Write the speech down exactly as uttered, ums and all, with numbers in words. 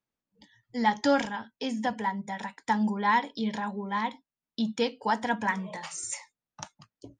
La torre és de planta rectangular irregular i té quatre plantes.